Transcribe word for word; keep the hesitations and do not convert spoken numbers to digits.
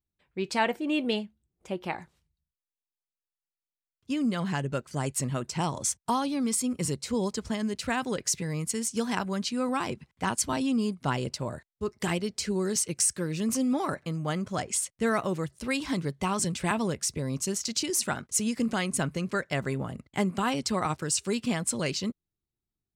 Reach out if you need me. Take care. You know how to book flights and hotels. All you're missing is a tool to plan the travel experiences you'll have once you arrive. That's why you need Viator. Book guided tours, excursions, and more in one place. There are over three hundred thousand travel experiences to choose from, so you can find something for everyone. And Viator offers free cancellation